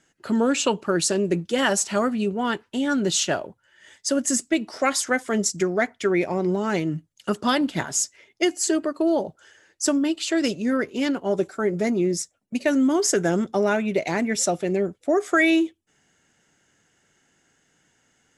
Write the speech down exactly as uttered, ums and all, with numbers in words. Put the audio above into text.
commercial person, the guest, however you want, and the show. So it's this big cross-reference directory online of podcasts. It's super cool. So make sure that you're in all the current venues because most of them allow you to add yourself in there for free.